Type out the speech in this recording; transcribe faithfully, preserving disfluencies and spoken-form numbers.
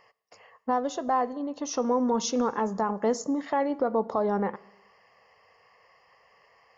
روش بعدی اینه که شما ماشین رو از دم قسط می‌خرید و با پایان